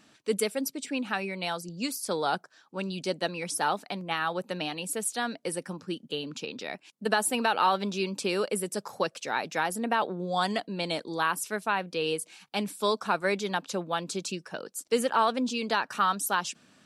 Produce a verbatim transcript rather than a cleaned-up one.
The difference between how your nails used to look when you did them yourself and now with the Mani system is a complete game changer. The best thing about Olive and June too is it's a quick dry. Dries in about one minute, lasts for five days, and full coverage in up to one to two coats. Visit olive and june dot com slash